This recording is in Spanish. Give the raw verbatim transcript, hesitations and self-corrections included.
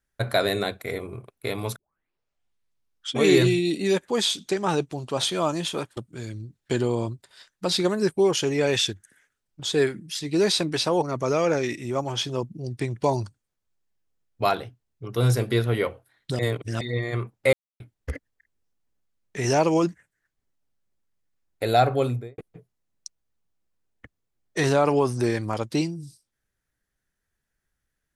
la cadena que, que hemos. Sí, Muy bien. y, y después temas de puntuación, eso es, eh, pero básicamente el juego sería ese. No sé, si querés empezamos una palabra y, y vamos haciendo un ping pong. Vale, entonces empiezo yo. Dale, Eh, mira. em, e- El árbol, el árbol de el árbol de Martín,